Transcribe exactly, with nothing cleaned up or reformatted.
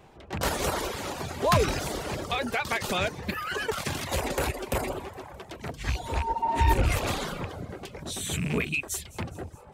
Whoa! Oh, that backfired. Sweet.